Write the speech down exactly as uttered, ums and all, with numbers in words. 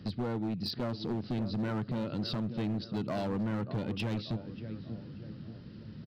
is where we discuss all things America and some things that are America adjacent.